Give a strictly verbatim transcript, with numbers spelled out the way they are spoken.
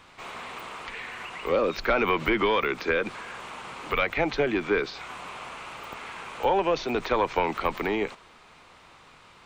Well, it's kind of a big order, Ted. But I can tell you this. All of us in the telephone company